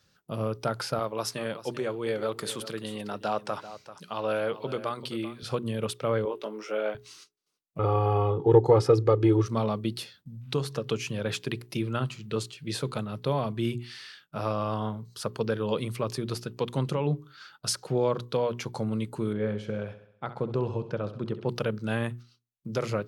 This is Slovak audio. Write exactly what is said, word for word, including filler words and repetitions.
tak sa vlastne objavuje veľké sústredenie na dáta. Ale obe banky zhodne rozprávajú o tom, že Uh, úroková sadzba by už mala byť dostatočne reštriktívna, čiže dosť vysoká na to, aby uh, sa podarilo infláciu dostať pod kontrolu. A skôr to, čo komunikujú, je, že ako dlho teraz bude potrebné držať